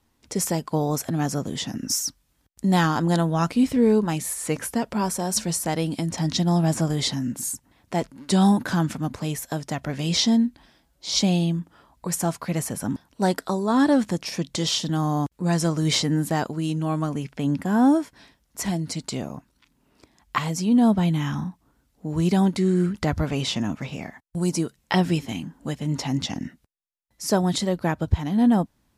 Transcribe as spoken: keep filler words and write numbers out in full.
to set goals and resolutions. Now, I'm going to walk you through my six-step process for setting intentional resolutions that don't come from a place of deprivation, shame, or self-criticism, like a lot of the traditional resolutions that we normally think of tend to do. As you know by now, we don't do deprivation over here. We do everything with intention. So I want you to grab a pen and a notebook